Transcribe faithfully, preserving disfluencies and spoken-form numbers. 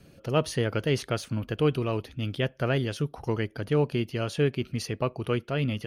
lapse ja ka täiskasvanute toidulaud ning jätta välja suhkrurikkad joogid ja söögid, mis ei paku toitaineid